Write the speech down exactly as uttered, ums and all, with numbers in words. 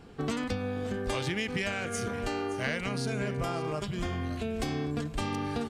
Quasi mi piace e non se ne parla più.